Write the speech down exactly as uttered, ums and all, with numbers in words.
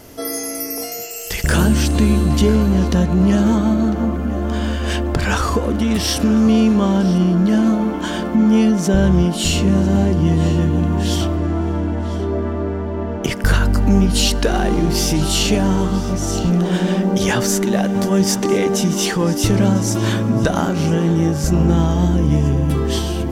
Ты каждый день ото дня проходишь мимо меня, не замечаешь. И как мечтаю сейчас я взгляд твой встретить хоть раз, даже не знаешь.